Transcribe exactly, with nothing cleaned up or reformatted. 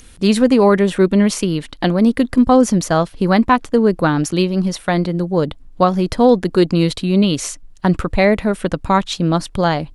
These were the orders Reuben received, and when he could compose himself, he went back to the wigwams, leaving his friend in the wood, while he told the good news to Eunice, and prepared her for the part she must play.